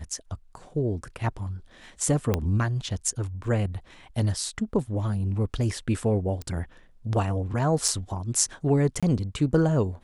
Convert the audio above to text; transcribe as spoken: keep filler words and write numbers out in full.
a cold capon, several manchets of bread, and a stoup of wine were placed before Walter, while Ralph's wants were attended to below.